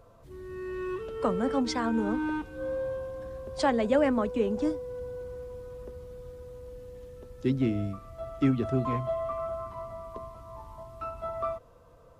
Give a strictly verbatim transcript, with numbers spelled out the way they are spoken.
Còn nói không sao nữa. Sao anh lại giấu em mọi chuyện chứ? Chỉ vì yêu và thương em.